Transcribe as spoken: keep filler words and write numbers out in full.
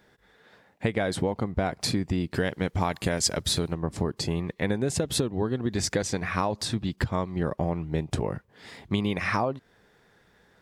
Hey guys, welcome back to the Grant Mitt Podcast, episode number fourteen. And in this episode, we're going to be discussing how to become your own mentor, meaning how